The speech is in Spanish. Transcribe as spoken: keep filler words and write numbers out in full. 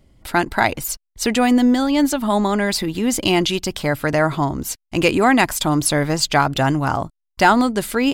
upfront price. So join the millions of homeowners who use Angie to care for their homes and get your next home service job done well. Download the free